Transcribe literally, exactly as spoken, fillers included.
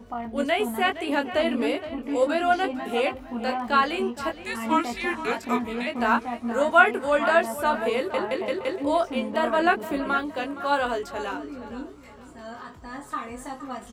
उन्नीस सय तिहत्तर में ओबेरॉनक भेंट तत्कालीन छत्तीस वर्षीय डच अभिनेता रॉबर्ट वोल्डर्स सँ भेल। ओ इंटरवलक फिल्मांकन कऽ रहल छलाह।